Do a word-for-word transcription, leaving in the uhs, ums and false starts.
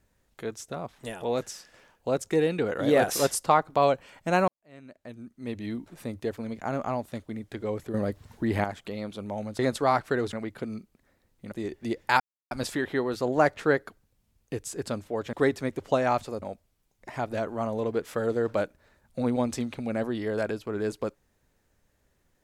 Good stuff. Yeah. Well, let's let's get into it, right? Yes. Let's, let's talk about and I don't and and maybe you think differently. I don't I don't think we need to go through and like rehash games and moments against Rockford. It was you know, we couldn't you know the the atmosphere here was electric. It's it's unfortunate. Great to make the playoffs, so they don't have that run a little bit further, but only one team can win every year. That is what it is. But